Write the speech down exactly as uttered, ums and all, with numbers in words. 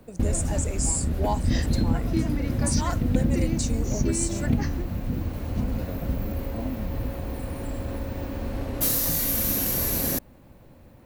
of this as a swath of time. It's not limited to or restricted.